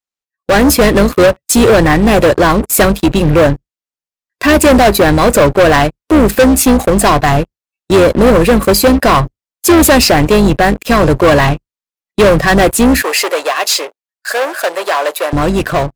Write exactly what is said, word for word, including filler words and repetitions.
完全能和饥饿难耐的狼相提并论。他见到卷毛走过来，不分青红皂白，也没有任何宣告，就像闪电一般跳了过来，用他那金属似的牙齿狠狠地咬了卷毛一口，